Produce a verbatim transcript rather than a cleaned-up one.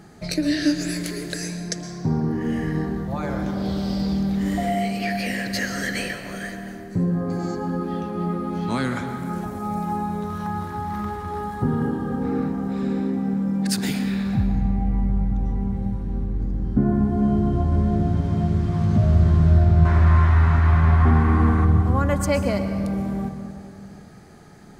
Can I have it every night? Moira. You can't tell anyone. Moira. It's me. I want a ticket.